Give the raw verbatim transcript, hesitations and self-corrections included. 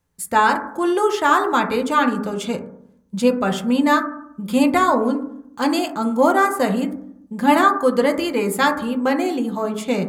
Star Kullu શાલ માટે જાણીતો છે, જે પશ્મિના, ઘેટાં ઊન અને અંગોરા સહિત ઘણા કુદરતી રેસાથી બનેલી હોય છે.